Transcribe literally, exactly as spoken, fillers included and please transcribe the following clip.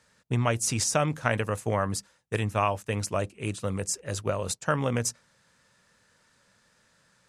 we might see some kind of reforms that involve things like age limits as well as term limits.